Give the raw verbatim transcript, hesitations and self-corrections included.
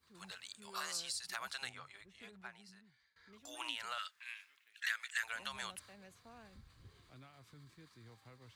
婚的理由。但是其实台湾真的有有有一个判例是五年了，嗯，两两个人都没有。